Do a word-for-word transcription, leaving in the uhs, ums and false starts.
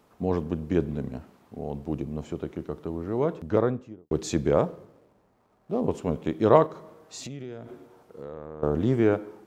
может быть, бедными вот, будем, но все-таки как-то выживать. Гарантировать себя. Да, вот смотрите, Ирак, Сирия, э, Ливия.